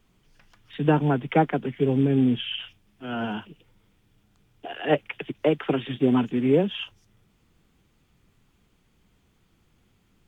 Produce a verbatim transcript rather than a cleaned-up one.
συνταγματικά κατοχυρωμένης ε, έκφρασης διαμαρτυρίας.